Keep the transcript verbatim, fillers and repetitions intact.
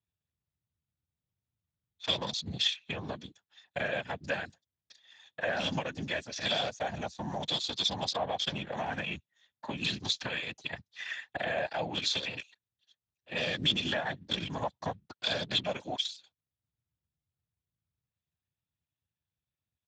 خلاص ماشي، يلا بينا. آه هبدأ أنا. آه المرة دي مجهز أسئلة سهلة ثم متوسطة ثم صعبة عشان يبقى معانا إيه كل المستويات يعني. آه أول سؤال، آه مين اللاعب الملقب آه بالبرغوث؟